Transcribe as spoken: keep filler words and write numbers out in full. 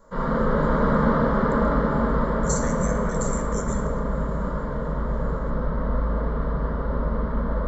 Последние ролики в ютубе.